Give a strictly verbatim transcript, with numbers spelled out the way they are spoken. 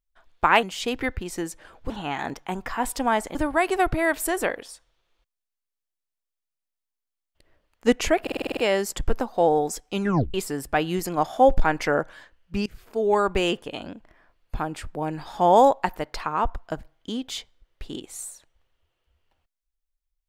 Buy and shape your pieces with hand and customize with a regular pair of scissors. The trick is to put the holes in your pieces by using a hole puncher before baking. Punch one hole at the top of each piece.